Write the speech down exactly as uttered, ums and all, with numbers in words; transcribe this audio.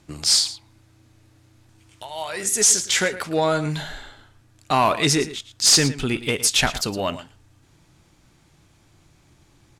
Oh, is this a trick one? Oh, is it simply it's chapter one?